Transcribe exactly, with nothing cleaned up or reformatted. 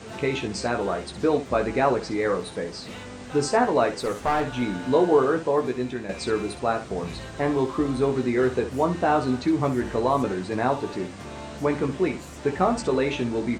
communication satellites built by the Galaxy Aerospace. The satellites are five G low Earth orbit internet service platforms and will cruise over the Earth at one thousand two hundred kilometers in altitude. When complete, the constellation will be